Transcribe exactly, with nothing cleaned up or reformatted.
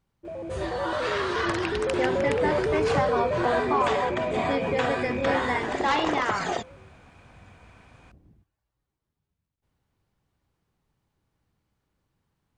It was the first station of Hong Kong to be built in the mainland China.